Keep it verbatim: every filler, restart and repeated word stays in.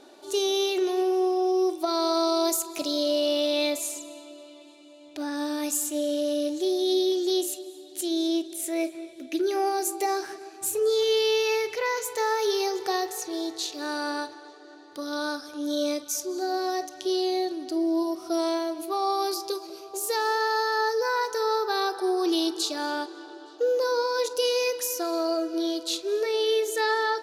Истину воскрес. Поселились птицы в гнездах, снег растаял, как свеча. Пахнет сладким духом воздух золотого кулича. Дождик солнечный